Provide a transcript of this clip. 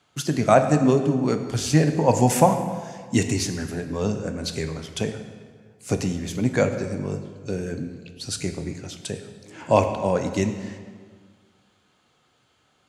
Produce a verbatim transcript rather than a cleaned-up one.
Fuldstændig ret i den måde, du præciserer det på. Og hvorfor? Ja, det er simpelthen på den måde, at man skaber resultater. Fordi hvis man ikke gør det på den her måde, øh, så skaber vi ikke resultater. Og, og igen,